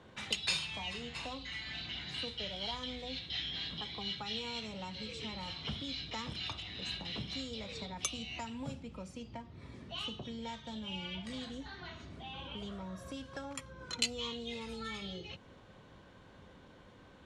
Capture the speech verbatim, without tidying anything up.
su pescadito súper grande, acompañado de la charapita, que está aquí, la charapita muy picosita, su plátano nigiri, limoncito, ñami, ñami, ñami.